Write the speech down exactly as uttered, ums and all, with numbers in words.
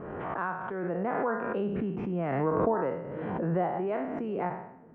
after the network A P T N reported that the M C